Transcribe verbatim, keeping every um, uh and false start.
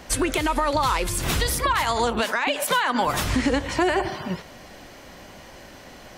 This weekend of our lives. Just smile a little bit, right? Smile more.